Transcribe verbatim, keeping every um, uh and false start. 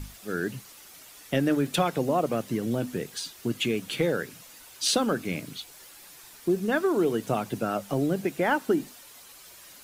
And then we've talked a lot about the Olympics with Jade Carey. Summer Games. We've never really talked about Olympic athlete